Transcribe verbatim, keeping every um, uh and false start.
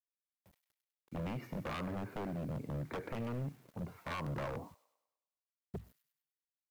Die nächsten Bahnhöfe liegen in Göppingen und Farmdau.